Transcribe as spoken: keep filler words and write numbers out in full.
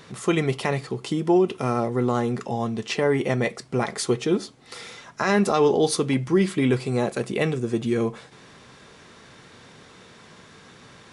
fully mechanical keyboard uh, relying on the Cherry M X black switches. And I will also be briefly looking at, at the end of the video,